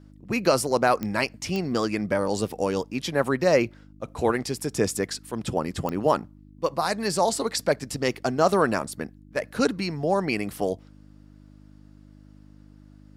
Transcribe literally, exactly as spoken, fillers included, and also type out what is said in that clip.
We guzzle about nineteen million barrels of oil each and every day, according to statistics from twenty twenty-one. But Biden is also expected to make another announcement that could be more meaningful